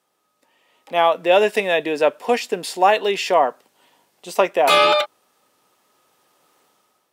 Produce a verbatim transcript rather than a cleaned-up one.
Now, the other thing that I do is I push them slightly sharp, just like that.